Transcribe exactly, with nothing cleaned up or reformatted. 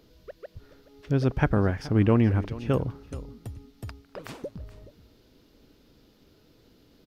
There's a Pepper Rex that we don't even have to kill.